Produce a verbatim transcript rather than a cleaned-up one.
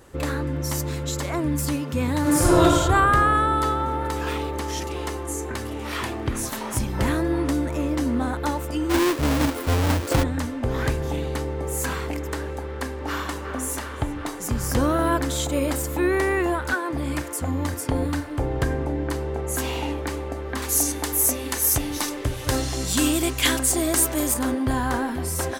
Ganz stellen sie gern zur Schau. Bleiben stets geheimnisvoll. Sie landen immer auf ihren Pfoten. Mein Leben sagt man aus. Sie sorgen stets für Anekdoten. Sehen müssen sie sich. Jede Katze ist besonders